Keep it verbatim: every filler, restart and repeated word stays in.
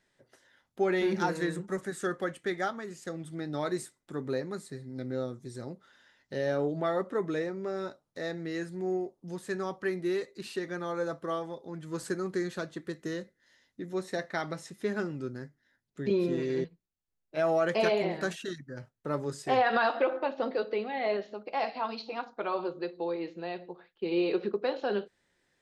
Porém, às vezes o Uhum. professor pode pegar, mas esse é um dos menores problemas, na minha visão. É, o maior problema é mesmo você não aprender e chega na hora da prova onde você não tem o chat G P T e você acaba se ferrando, né? Porque Sim. é a hora que a conta É. chega para É, você. a maior preocupação que eu tenho é essa. É, realmente tem as provas depois, né? Porque eu fico pensando.